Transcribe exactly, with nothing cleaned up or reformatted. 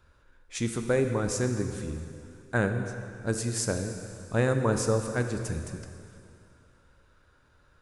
She forbade my sending for you, and, as you say, I am myself agitated.